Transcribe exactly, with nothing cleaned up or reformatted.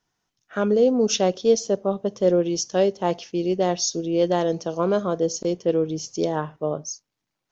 حمله موشکی سپاه به تروریستهای تکفیری در سوریه در انتقام حادثهی تروریستی اهواز